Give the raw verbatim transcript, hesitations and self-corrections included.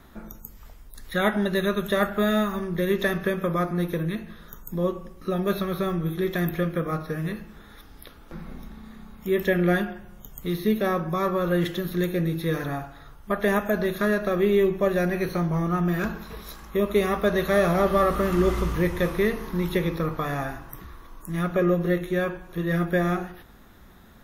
Chart में देखें तो चार्ट पर हम डेली टाइम फ्रेम पर बात नहीं करेंगे, बहुत लंबे समय से हम वीकली टाइम फ्रेम पर बात करेंगे। ये ट्रेंड लाइन इसी का बार बार रेजिस्टेंस लेके नीचे आ रहा है, बट यहाँ पे देखा जाए तो अभी ये ऊपर जाने की संभावना में है, क्योंकि यहाँ पे देखा है हर बार अपने लो को ब्रेक करके नीचे की तरफ आया है। यहाँ पे लो ब्रेक किया, फिर यहाँ पे आया,